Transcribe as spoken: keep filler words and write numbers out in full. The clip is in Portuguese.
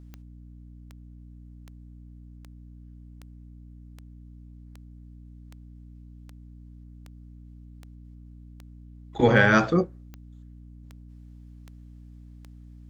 Correto.